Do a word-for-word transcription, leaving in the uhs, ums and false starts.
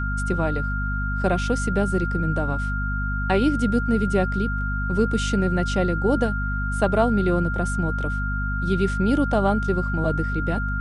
фестивалях, хорошо себя зарекомендовав. А их дебютный видеоклип, выпущенный в начале года, собрал миллионы просмотров, явив миру талантливых молодых ребят,